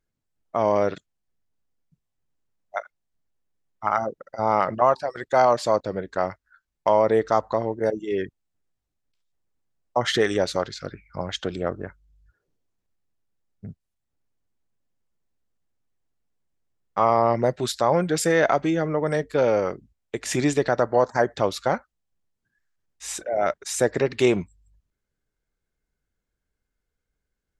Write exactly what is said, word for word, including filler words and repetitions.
और हाँ हाँ, नॉर्थ अमेरिका और साउथ अमेरिका। और एक आपका हो गया ये ऑस्ट्रेलिया, सॉरी सॉरी, ऑस्ट्रेलिया हो गया। आ, मैं पूछता हूँ, जैसे अभी हम लोगों ने एक अ, एक सीरीज देखा था, बहुत हाइप था उसका, सेक्रेट गेम।